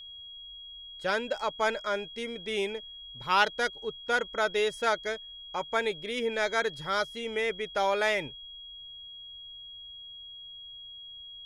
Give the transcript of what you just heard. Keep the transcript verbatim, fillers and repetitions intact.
चन्द अपन अन्तिम दिन भारतक उत्तर प्रदेशक अपन गृहनगर झाँसीमे बितओलनि।